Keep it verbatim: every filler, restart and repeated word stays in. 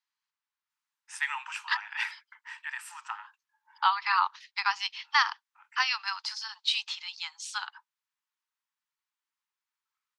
形容不出来的，有点复杂。OK， 好，没关系。那它有没有就是很具体的颜色？